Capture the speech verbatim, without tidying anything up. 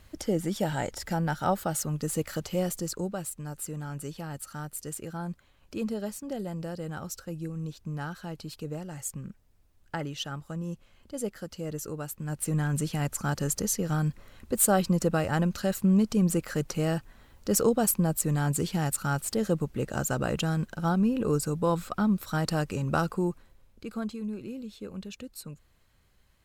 Die Sicherheit kann nach Auffassung des Sekretärs des Obersten Nationalen Sicherheitsrats des Iran die Interessen der Länder der Nahostregion nicht nachhaltig gewährleisten. Ali Shamkhani, der Sekretär des Obersten Nationalen Sicherheitsrates des Iran, bezeichnete bei einem Treffen mit dem Sekretär des Obersten Nationalen Sicherheitsrats der Republik Aserbaidschan, Ramil Osobov, am Freitag in Baku die kontinuierliche Unterstützung